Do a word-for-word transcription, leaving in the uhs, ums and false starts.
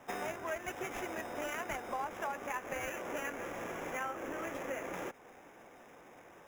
Hey, we're in the kitchen with Pam at Lost Dog Cafe. Pam, now who is this?